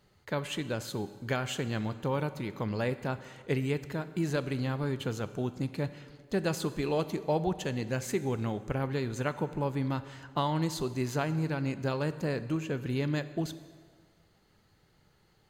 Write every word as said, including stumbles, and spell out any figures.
Kavši da su gašenja motora tijekom leta rijetka i zabrinjavajuća za putnike, te da su piloti obučeni da sigurno upravljaju zrakoplovima, a oni su dizajnirani da lete duže vrijeme uz